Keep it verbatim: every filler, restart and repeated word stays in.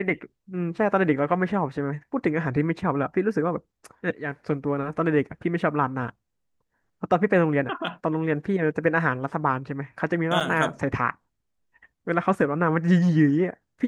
เด็กอืมใช่ตอนเด็กเราก็ไม่ชอบใช่ไหมพูดถึงอาหารที่ไม่ชอบแล้วพี่รู้สึกว่าแบบเอออย่างส่วนตัวนะตอนเด็กๆอะพี่ไม่ชอบราดหน้าเพราะตอนพี่ไปโรงเรียนอะตอนโรงเรียนพี่มันจะเป็นอาหารรัฐบาลใช่ไหมเขาจะมีอ่าราดหน้าครับใส่ถาดเวลาเขาเสิร์ฟราดหน้ามันจะหยีๆอะพี่